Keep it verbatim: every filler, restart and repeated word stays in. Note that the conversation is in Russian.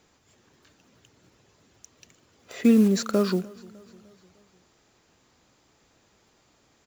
фильм не скажу